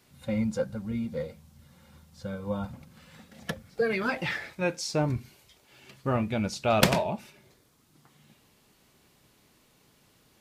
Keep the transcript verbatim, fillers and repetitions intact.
fans at the rear there. So, uh, so anyway, that's um, where I'm going to start off.